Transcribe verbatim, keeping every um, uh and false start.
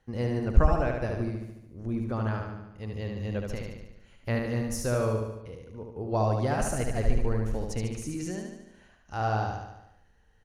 and in the product that we've we've gone out and, and, and obtained. And and so while yes, I, I think we're in full tank season, uh,